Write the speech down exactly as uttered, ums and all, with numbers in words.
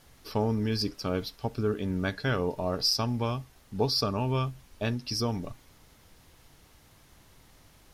Phone music types popular in Macao are samba, bossa nova, and kizomba.